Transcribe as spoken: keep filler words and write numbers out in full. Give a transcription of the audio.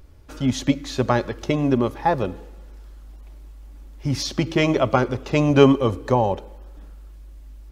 Matthew speaks about the kingdom of heaven. He's speaking about the kingdom of God.